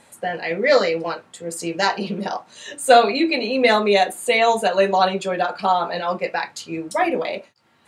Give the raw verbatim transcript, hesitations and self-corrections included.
then I really want to receive that email. So you can email me at sales at leilani joy dot com and I'll get back to you right away.